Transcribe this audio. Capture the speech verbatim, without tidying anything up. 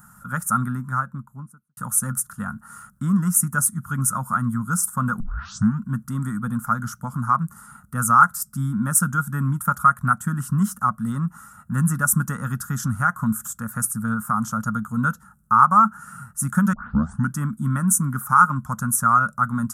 Rechtsangelegenheiten grundsätzlich auch selbst klären. Ähnlich sieht das übrigens auch ein Jurist von der U, mit dem wir über den Fall gesprochen haben. Der sagt, die Messe dürfe den Mietvertrag natürlich nicht ablehnen, wenn sie das mit der eritreischen Herkunft der Festivalveranstalter begründet. Aber sie könnte mit dem immensen Gefahrenpotenzial argumentieren,